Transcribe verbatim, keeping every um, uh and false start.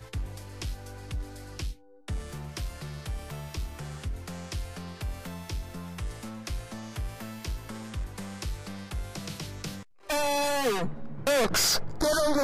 X, get over